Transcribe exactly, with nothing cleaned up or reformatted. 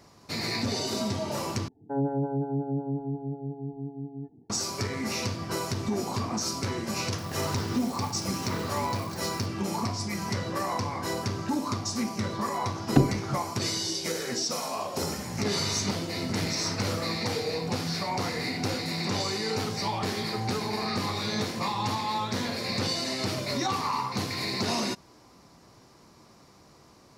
Du hast mich, du hast mich gebracht, du hast mich gebracht, du hast mich gebracht und ich hab nichts gesagt. Jetzt du bist der Tod und Scheide, treue Seite für alle Tage. Ja!